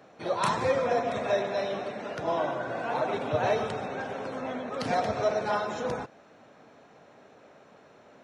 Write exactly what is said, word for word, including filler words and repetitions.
यो आफै एउटा गीतलाई चाहिँ म हार्दिक बधाई ज्ञापन गर्न चाहन्छु।